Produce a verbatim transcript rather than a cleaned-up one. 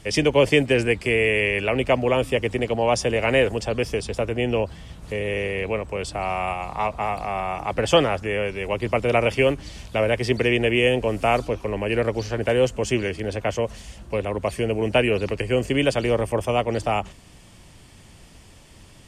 Siendo conscientes de que la única ambulancia que tiene como base Leganés muchas veces está atendiendo eh, bueno, pues a, a, a, a personas de, de cualquier parte de la región, la verdad que siempre viene bien contar pues, con los mayores recursos sanitarios posibles, y en ese caso pues, la agrupación de voluntarios de Protección Civil ha salido reforzada con esta